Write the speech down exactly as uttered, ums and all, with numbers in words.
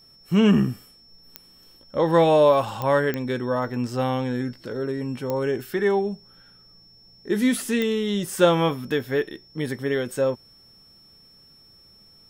Hmm. Overall, a hard-hitting, good rocking song. I thoroughly enjoyed it. Video. If you see some of the music video itself,